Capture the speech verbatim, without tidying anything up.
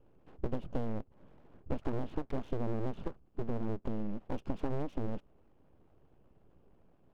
de este, de esta mesa que ha sido mi mesa durante estos años y